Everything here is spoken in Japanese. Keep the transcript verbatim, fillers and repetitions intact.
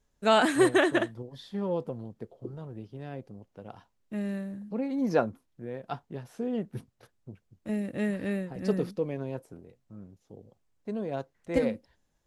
が そう、そう、どうしようと思って、こんなのできないと思ったら、あ、うん、これいいじゃんってね、あ、安いって。うんうんうはい、ちょっとんうん。太めのやつで、うん、そう。ってのをやっでも、て、